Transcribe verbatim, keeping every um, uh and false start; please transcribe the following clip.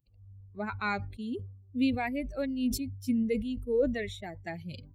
वह आपकी विवाहित और निजी जिंदगी को दर्शाता है।